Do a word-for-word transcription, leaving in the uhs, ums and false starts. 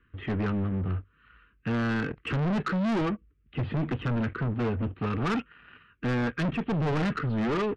bir anlamda. Ee, kendine kızıyor. Kesinlikle kendine kızdığı noktalar var. Ee, en çok da babaya kızıyor.